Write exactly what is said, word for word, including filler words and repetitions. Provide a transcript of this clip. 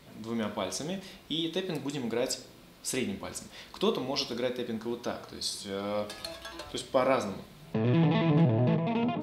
двумя пальцами, и тэппинг будем играть средним пальцем. Кто-то может играть тэппинг вот так, то есть, э, то есть по-разному.